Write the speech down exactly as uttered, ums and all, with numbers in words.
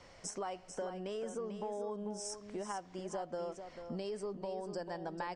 like the nasal bones. You have these are the nasal bones, and then the